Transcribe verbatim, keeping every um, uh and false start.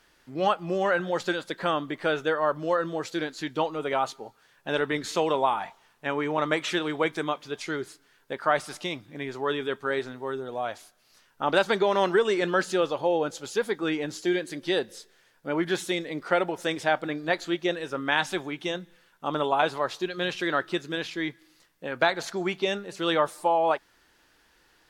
want more and more students to come because there are more and more students who don't know the gospel and that are being sold a lie. And we want to make sure that we wake them up to the truth that Christ is King and He is worthy of their praise and worthy of their life. Um, but that's been going on really in Mercedale as a whole, and specifically in students and kids. I mean, we've just seen incredible things happening. Next weekend is a massive weekend um, in the lives of our student ministry and our kids ministry. You know, back to school weekend, it's really our fall like